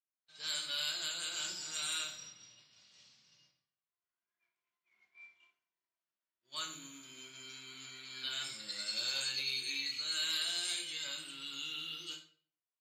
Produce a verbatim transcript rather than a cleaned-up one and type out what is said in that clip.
والنهار إذا جل